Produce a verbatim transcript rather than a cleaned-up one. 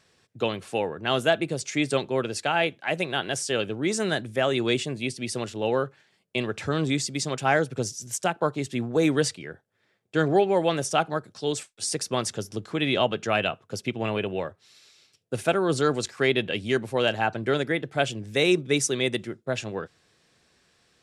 going forward. Now, is that because trees don't go to the sky? I think not necessarily. The reason that valuations used to be so much lower and returns used to be so much higher is because the stock market used to be way riskier. During World War One, the stock market closed for six months because liquidity all but dried up because people went away to war. The Federal Reserve was created a year before that happened. During the Great Depression, they basically made the Depression work.